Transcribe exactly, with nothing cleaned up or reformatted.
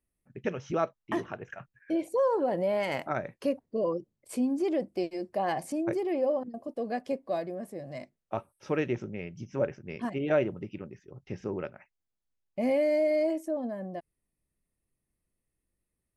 手のしわっていう派ですか？で、そうはね、はい。結構信じるっていうか、信はい。じるようなことが結構ありますよね。あ、それですね、実はですね、はい。エーアイ でもできるんですよ、手相占い。えー、そうなんだ。